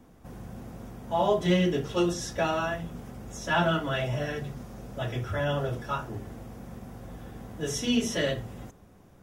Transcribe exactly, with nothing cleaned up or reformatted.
All day the close sky sat on my head like a crown of cotton. The sea said,